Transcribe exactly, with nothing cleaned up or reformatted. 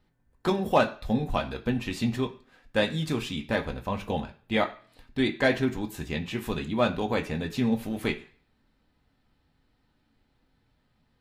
更换同款的奔驰新车，但依旧是以贷款的方式购买。第二，对该车主此前支付的一万多块钱的金融服务费